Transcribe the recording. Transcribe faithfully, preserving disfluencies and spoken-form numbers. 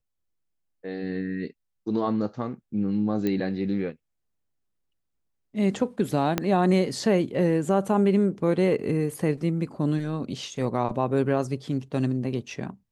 Ee, Bunu anlatan inanılmaz eğlenceli bir yön. E, çok güzel. Yani şey e, zaten benim böyle e, sevdiğim bir konuyu işliyor galiba. Böyle biraz Viking döneminde geçiyor.